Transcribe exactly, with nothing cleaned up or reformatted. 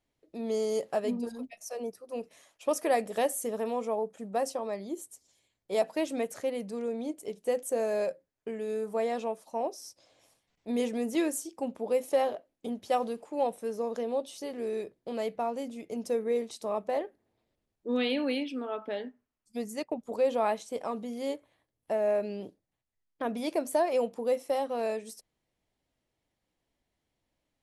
mais avec d'autres Mhm. personnes et tout. Donc, je pense que la Grèce, c'est vraiment genre au plus bas sur ma liste. Et après, je mettrai les Dolomites et peut-être euh, le voyage en France. Mais je me dis aussi qu'on pourrait faire une pierre de coups en faisant vraiment, tu sais, le... on avait parlé du Interrail, tu t'en rappelles? Oui, oui, je me rappelle. Je me disais qu'on pourrait genre acheter un billet, euh, un billet comme ça et on pourrait faire euh,